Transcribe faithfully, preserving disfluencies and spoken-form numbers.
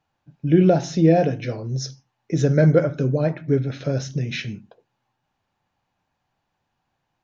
Lula Sierra Johns is a member of the White River First Nation.